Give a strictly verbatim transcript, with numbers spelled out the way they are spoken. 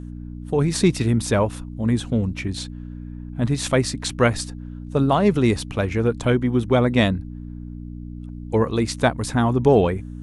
for he seated himself on his haunches, and his face expressed the liveliest pleasure that Toby was well again, or at least that was how the boy,